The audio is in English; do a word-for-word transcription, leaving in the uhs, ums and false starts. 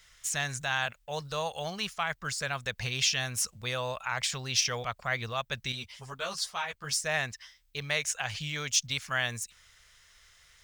sense that although only five percent of the patients will actually show a coagulopathy, for those five percent, it makes a huge difference.